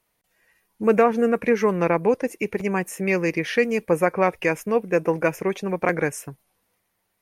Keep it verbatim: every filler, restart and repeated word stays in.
Мы должны напряженно работать и принимать смелые решения по закладке основ для долгосрочного прогресса.